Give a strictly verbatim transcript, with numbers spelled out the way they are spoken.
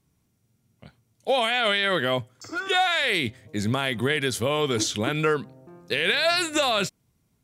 Oh, here we go. Yay! Is my greatest foe the Slender... It is the